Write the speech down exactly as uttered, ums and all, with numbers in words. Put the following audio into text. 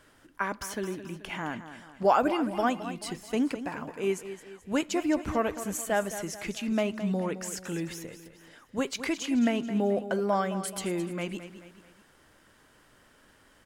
Absolutely can. What I would invite you to think about is which of your products and services could you make more exclusive? Which could you make more aligned to maybe